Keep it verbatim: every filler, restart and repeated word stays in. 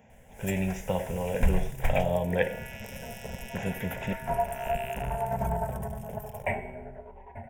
cleaning stuff and all that, those um like to clean.